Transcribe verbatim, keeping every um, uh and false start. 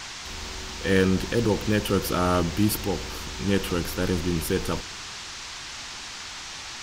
And ad hoc networks are bespoke networks that have been set up